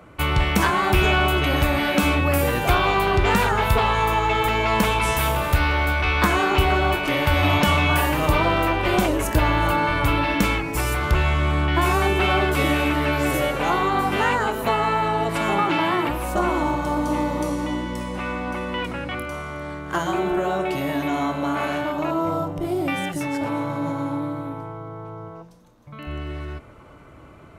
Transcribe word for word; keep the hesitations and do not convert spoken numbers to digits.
I'm broken, all my hope is gone.